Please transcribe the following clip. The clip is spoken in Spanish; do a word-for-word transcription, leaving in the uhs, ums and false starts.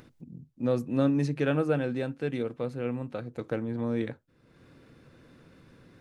Nos, no, ni siquiera nos dan el día anterior para hacer el montaje, toca el mismo día.